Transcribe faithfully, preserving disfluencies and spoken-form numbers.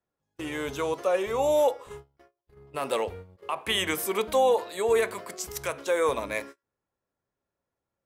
っていう状態をなんだろうアピールするとようやく口使っちゃうようなね